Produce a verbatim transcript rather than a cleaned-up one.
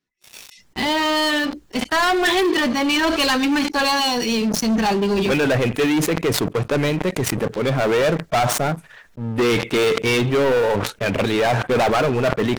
Eh, estaba más entretenido que la misma historia de, de Central, digo yo. Bueno, la gente dice que supuestamente que si te pones a ver pasa de que ellos en realidad grabaron una película